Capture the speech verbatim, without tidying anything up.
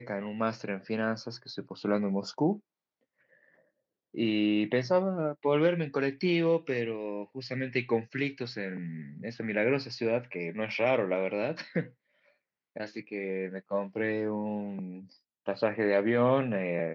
en un máster en finanzas que estoy postulando en Moscú. Y pensaba volverme en colectivo, pero justamente hay conflictos en esa milagrosa ciudad que no es raro, la verdad. Así que me compré un pasaje de avión eh,